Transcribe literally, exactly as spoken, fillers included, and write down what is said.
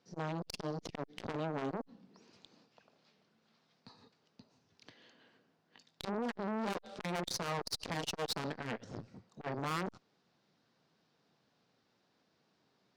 nineteen through twenty-one. Do not lay up for yourselves treasures on earth, where moth